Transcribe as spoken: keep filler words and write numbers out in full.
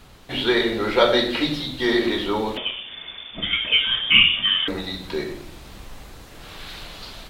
C'est ne jamais critiquer les autres. Humilité.